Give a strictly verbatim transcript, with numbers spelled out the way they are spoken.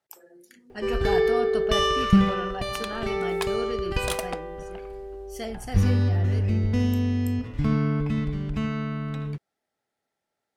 Ha giocato otto partite con la nazionale maggiore del suo paese, senza segnare reti.